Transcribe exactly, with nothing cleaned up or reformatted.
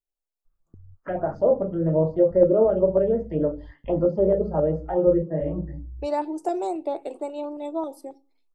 fracasó porque el negocio quebró, algo por el estilo. Entonces ya tú sabes, algo diferente. Mira, justamente él tenía un negocio